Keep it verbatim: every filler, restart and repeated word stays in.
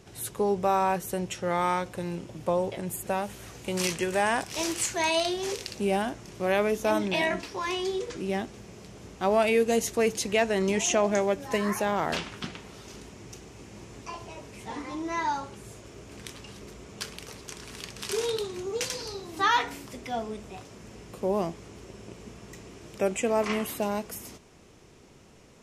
school bus and truck and boat and stuff. Can you do that? And train. Yeah, whatever is on there. Airplane. Yeah. I want you guys to play together and you show her what things are. Something else. Socks to go with it. Cool. Don't you love new socks?